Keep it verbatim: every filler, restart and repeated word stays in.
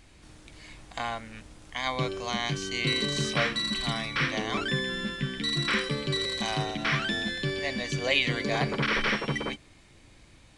Um, hourglass is slow time down. Uh, then there's a laser gun.